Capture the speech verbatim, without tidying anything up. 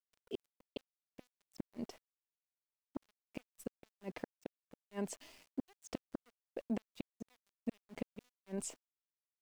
Next, that convenience